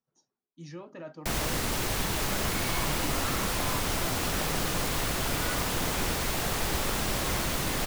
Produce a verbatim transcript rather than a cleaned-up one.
I jo te la tornaré.